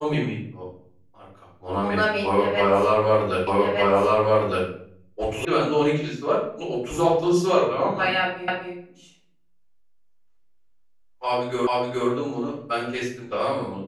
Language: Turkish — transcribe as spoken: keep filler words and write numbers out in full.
Monami o marka. Monami. Monami, Boy, evet. boyalar vardı. Boy, Evet. boyalar vardı. otuz bende on ikilisi var. Bunun otuz altılısı var, tamam mı? Bayağı büyük, büyükmüş. Abi, gör, abi gördüm bunu. Ben kestim, tamam mı bunu?